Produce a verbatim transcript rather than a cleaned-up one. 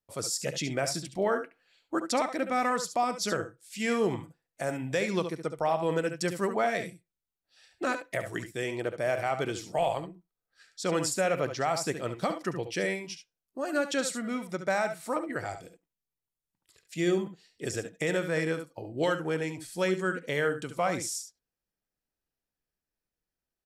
a sketchy message board. We're talking about our sponsor, Fume, and they look at the problem in a different way. Not everything in a bad habit is wrong. So instead of a drastic, uncomfortable change, why not just remove the bad from your habit? Fume is an innovative, award-winning flavored air device.